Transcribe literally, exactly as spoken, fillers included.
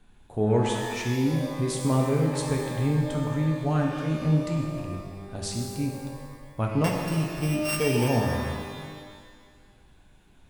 Course she, his mother, expected him to grieve wildly and deeply, as he did, but not deeply for long.